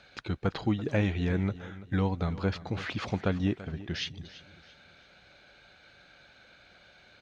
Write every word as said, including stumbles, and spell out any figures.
quelques patrouilles aériennes lors d'un bref conflit frontalier avec le Chili.